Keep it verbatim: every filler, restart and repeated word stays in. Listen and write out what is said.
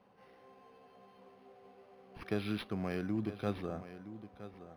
Скажи, что моя Люда коза.